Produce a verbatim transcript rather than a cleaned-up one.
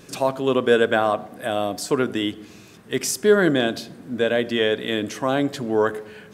Talk a little bit about uh, sort of the experiment that I did in trying to work